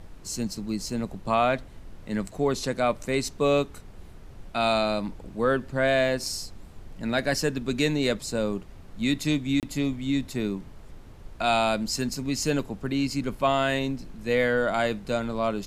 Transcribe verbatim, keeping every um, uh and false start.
Sensibly Cynical Pod. And of course, check out Facebook, um, WordPress, and like I said at the beginning of the episode, YouTube, YouTube, YouTube. Um, Sensibly Cynical, pretty easy to find. There I've done a lot of